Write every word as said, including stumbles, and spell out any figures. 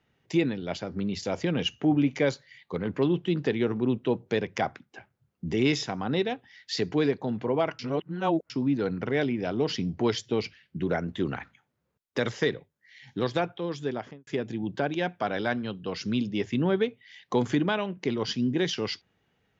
tienen las administraciones públicas con el Producto Interior Bruto per cápita. De esa manera se puede comprobar que no han subido en realidad los impuestos durante un año. Tercero, los datos de la Agencia Tributaria para el año dos mil diecinueve confirmaron que los ingresos